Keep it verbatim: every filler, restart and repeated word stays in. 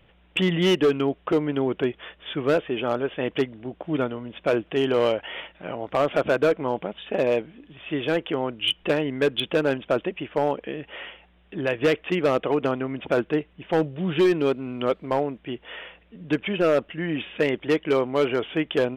piliers de nos communautés. Souvent, ces gens-là s'impliquent beaucoup dans nos municipalités. Là. On pense à FADOC, mais on pense à ces gens qui ont du temps, ils mettent du temps dans la municipalité, puis ils font euh, la vie active, entre autres, dans nos municipalités. Ils font bouger notre, notre monde, puis de plus en plus, ils s'impliquent. Là. Moi, je sais que